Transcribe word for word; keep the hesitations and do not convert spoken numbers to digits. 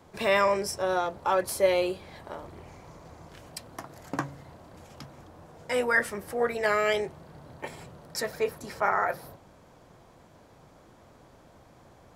pounds, uh, I would say um, anywhere from forty-nine to fifty-five.